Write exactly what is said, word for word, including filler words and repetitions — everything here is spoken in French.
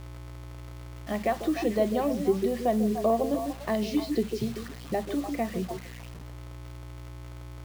Un cartouche d'alliance des deux familles orne, à juste titre, la tour carrée.